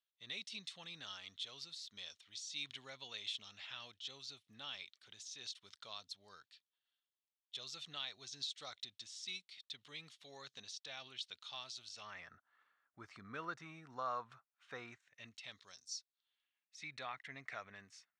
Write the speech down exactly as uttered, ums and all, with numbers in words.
In eighteen twenty-nine, Joseph Smith received a revelation on how Joseph Knight could assist with God's work. Joseph Knight was instructed to seek to bring forth and establish the cause of Zion with humility, love, faith, and temperance. See Doctrine and Covenants,